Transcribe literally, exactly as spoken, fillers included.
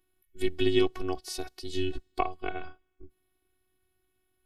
Vi blir på något sätt djupare